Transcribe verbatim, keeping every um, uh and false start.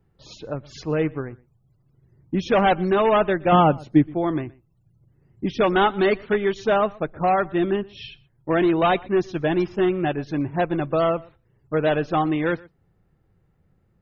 of slavery. You shall have no other gods before me. You shall not make for yourself a carved image or any likeness of anything that is in heaven above or that is on the earth